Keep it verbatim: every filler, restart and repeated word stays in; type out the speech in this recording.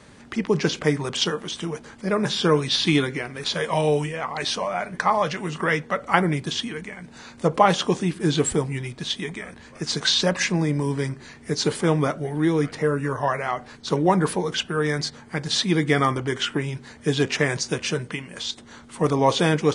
People just pay lip service to it. They don't necessarily see it again. They say, oh, yeah, I saw that in college. It was great, but I don't need to see it again. The Bicycle Thief is a film you need to see again. It's exceptionally moving. It's a film that will really tear your heart out. It's a wonderful experience, and to see it again on the big screen is a chance that shouldn't be missed. For the Los Angeles